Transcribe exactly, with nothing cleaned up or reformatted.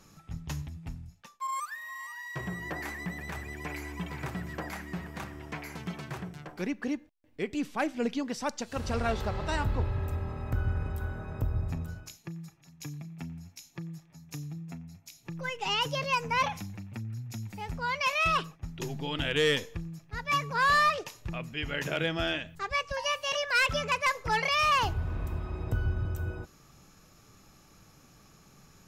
करीब करीब पचासी लड़कियों के साथ चक्कर चल रहा है उसका, पता है आपको? कोई गया क्या रे अंदर? ये कौन है रे? तू कौन है रे? अबे खोल। अब भी बैठा रे मैं। अबे तुझे तेरी माँ की कसम, खोल रे।